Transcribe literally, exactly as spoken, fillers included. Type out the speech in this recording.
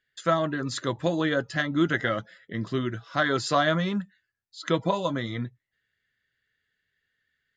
found in Scopolia tangutica include hyoscyamine, scopolamine,